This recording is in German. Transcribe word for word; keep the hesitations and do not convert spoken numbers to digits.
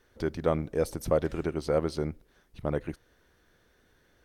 die dann erste, zweite, dritte Reserve sind. Ich meine, da kriegst